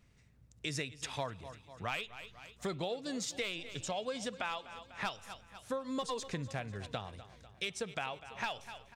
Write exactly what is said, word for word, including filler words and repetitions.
is a target, right? For Golden State, it's always about health. For most contenders, Donnie, it's about health.